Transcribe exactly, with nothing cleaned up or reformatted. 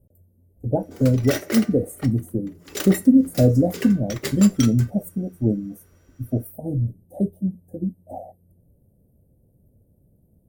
The blackbird watched his nest from the tree, twisting its head left and right, blinking and testing its wings, before finally taking to the air.